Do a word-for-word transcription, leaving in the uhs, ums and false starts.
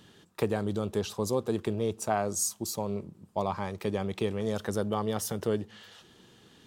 kegyelmi döntést hozott. Egyébként négyszázhúsz valahány kegyelmi kérvény érkezett be, ami azt jelenti, hogy